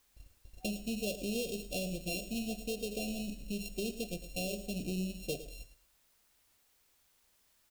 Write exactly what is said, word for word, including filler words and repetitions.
In dieser Ehe ist eine Weibin hervorgegangen, die später das Weib in ihm setzt.